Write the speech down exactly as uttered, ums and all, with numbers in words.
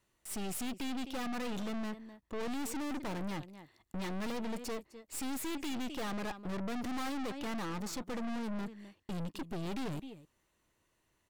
C C T V camera ഇല്ലെന്ന് പോലീസിനോട് പറഞ്ഞാൽ ഞങ്ങളെ വിളിച്ച് C C T V camera നിർബന്ധമായും വെക്കാൻ ആവശ്യപ്പെടുമോ എന്ന് എനിക്ക് പേടിയായി.